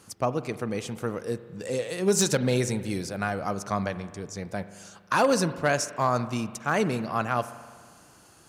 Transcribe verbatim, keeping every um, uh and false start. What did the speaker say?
It's public information for it. It, it was just amazing views, and I, I was commenting to it at the same time. I was impressed on the timing on how